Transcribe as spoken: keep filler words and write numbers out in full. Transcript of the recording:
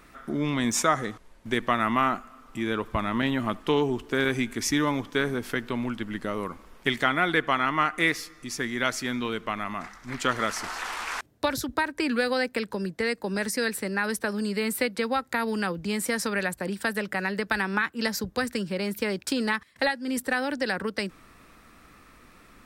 un mensaje de Panamá y de los panameños a todos ustedes y que sirvan ustedes de efecto multiplicador. El canal de Panamá es y seguirá siendo de Panamá. Muchas gracias. Por su parte, y luego de que el Comité de Comercio del Senado estadounidense llevó a cabo una audiencia sobre las tarifas del Canal de Panamá y la supuesta injerencia de China, el administrador de la ruta